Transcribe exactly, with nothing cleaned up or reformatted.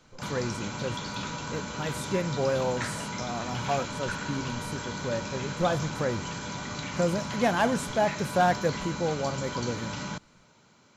crazy because my skin boils, uh, my heart starts beating super quick. It drives me crazy. Because again, I respect the fact that people want to make a living.